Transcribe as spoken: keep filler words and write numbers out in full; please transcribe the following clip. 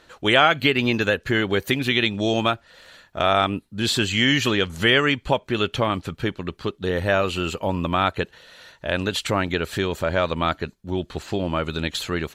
We are getting into that period where things are getting warmer. Um, this is usually a very popular time for people to put their houses on the market. And let's try and get a feel for how the market will perform over the next three to